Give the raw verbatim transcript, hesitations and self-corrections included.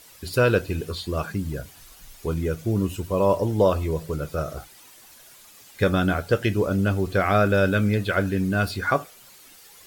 رسالة الإصلاحية، وليكونوا سفراء الله وخلفاءه. كما نعتقد أنه تعالى لم يجعل للناس حق